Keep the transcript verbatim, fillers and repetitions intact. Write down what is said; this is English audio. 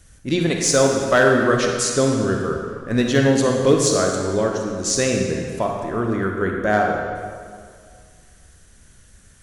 It even excelled the fiery rush at Stone River, and the generals on both sides were largely the same that had fought the earlier great battle.